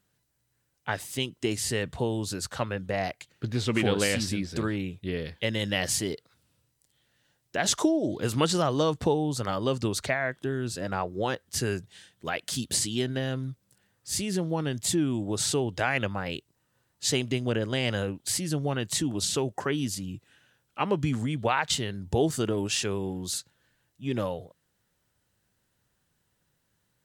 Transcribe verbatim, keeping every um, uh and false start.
I think they said Pose is coming back. But this will be the last season, season three. Yeah. And then that's it. That's cool. As much as I love Pose and I love those characters and I want to like keep seeing them, season one and two was so dynamite. Same thing with Atlanta. Season one and two was so crazy. I'm going to be rewatching both of those shows, you know,